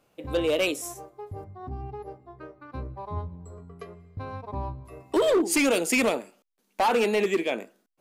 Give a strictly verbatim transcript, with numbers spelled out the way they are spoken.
It will erase. Ooh! சீக்கிரம் சீக்கிரம் பாருங்க என்ன எழுதி இருக்கானே.